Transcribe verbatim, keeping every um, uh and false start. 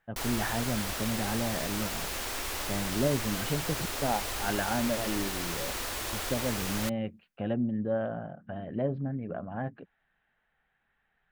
كل حاجة معتمدة على اللغة. فلازم عشان تطلع على عمل، تشتغل هناك، كلام من ده، فلازم يبقى معاك